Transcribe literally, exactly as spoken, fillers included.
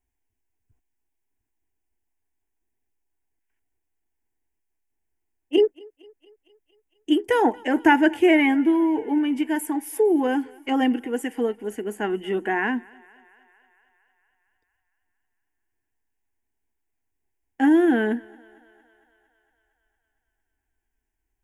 En- Então, eu tava querendo uma indicação sua. Eu lembro que você falou que você gostava de jogar. Ah,